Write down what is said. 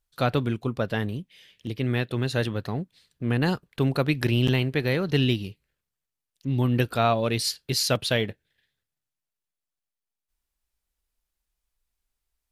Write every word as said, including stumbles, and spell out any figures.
का तो बिल्कुल पता नहीं, लेकिन मैं तुम्हें सच बताऊं, मैं ना, तुम कभी ग्रीन लाइन पे गए हो दिल्ली की, मुंडका और इस इस सब साइड?